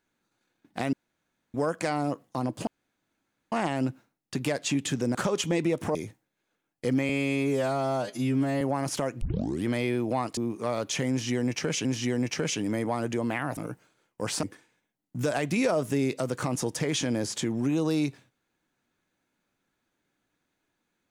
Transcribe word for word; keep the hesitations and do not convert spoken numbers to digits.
and work out on a plan to get you to the next. Coach may be a pro. It may, uh, you may want to start, you may want to uh, change your nutrition, your nutrition. You may want to do a marathon or, or something. The idea of the, of the consultation is to really